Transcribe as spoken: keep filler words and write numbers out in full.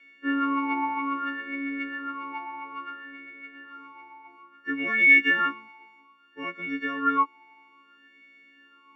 Good morning again. Welcome to Del Rio.